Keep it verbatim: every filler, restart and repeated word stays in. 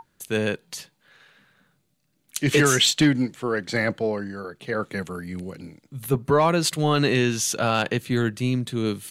that if you're a student, for example, or you're a caregiver, you wouldn't. The broadest one is uh, if you're deemed to have